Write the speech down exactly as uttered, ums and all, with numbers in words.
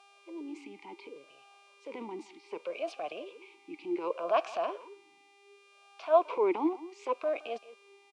And then you save that to Ubi. So then once supper is ready, you can go, Alexa, tell Portal supper is